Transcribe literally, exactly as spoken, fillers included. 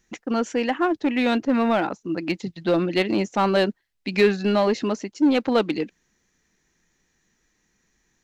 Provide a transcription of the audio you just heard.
kınasıyla her türlü yöntemi var aslında geçici dövmelerin insanların bir gözünün alışması için yapılabilir.